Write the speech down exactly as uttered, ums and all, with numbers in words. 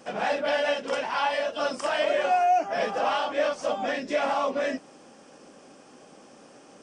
بهالبلد والحايط نصيف، التراب يصب من جهة ومن